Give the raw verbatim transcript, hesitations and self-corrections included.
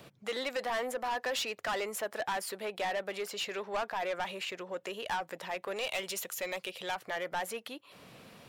दिल्ली विधानसभा का शीतकालीन सत्र आज सुबह ग्यारह बजे से शुरू हुआ। कार्यवाही शुरू होते ही आप विधायकों ने एलजी सक्सेना के खिलाफ नारेबाजी की।